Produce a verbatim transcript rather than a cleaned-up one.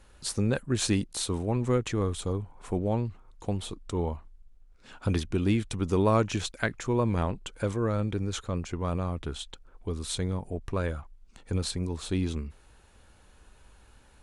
It's the net receipts of one virtuoso for one concert tour, and is believed to be the largest actual amount ever earned in this country by an artist, whether singer or player, in a single season.